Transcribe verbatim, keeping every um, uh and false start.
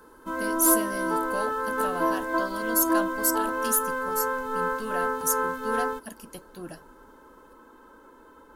Se dedicó a trabajar todos los campos artísticos: pintura, escultura, arquitectura.